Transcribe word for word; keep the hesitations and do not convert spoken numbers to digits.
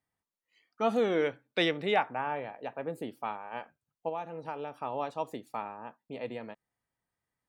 ก็คือธีมที่อยากได้อ่ะอยากได้เป็นสีฟ้าเพราะว่าทั้งฉันและเขาอ่ะชอบสีฟ้ามีไอเดียไหม